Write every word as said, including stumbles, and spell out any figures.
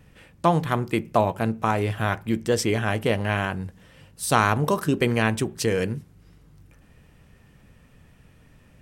ต้องทำติดต่อกันไปหากหยุดจะเสียหายแก่งานสามก็คือเป็นงานฉุกเฉิน